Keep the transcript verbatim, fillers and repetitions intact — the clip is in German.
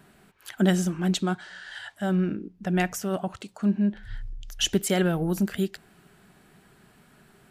Und das ist auch manchmal, ähm, da merkst du auch die Kunden, speziell bei Rosenkrieg,